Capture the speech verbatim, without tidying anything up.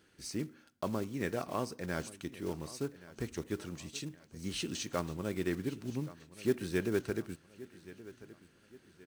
Ama yine de az enerji tüketiyor olması pek çok yatırımcı için yeşil ışık anlamına gelebilir. Bunun fiyat üzerinde ve talep üzerinde